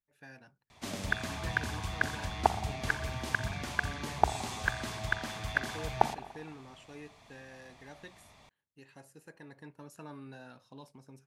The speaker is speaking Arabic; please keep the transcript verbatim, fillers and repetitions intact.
فعلًا. المشاهد مثلًا بقى إيه، الجودة التصويرية والخلفية بتاعة الفيلم مع شوية graphics يحسّسك إنّك أنت مثلًا خلاص مثلًا